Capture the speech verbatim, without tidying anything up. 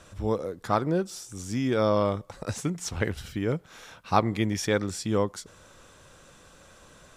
Wo, äh, Cardinals, sie äh, sind zwei und vier, haben gegen die Seattle Seahawks